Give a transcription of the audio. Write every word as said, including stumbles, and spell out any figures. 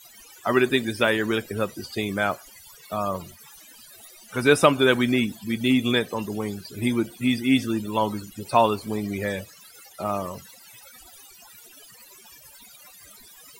I really think that Zaire really can help this team out. Um, Because there's something that we need. We need length on the wings, and he would. He's easily the longest, the tallest wing we have. Um,